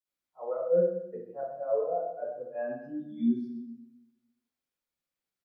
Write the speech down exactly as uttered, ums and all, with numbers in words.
However, the capella at the Banti used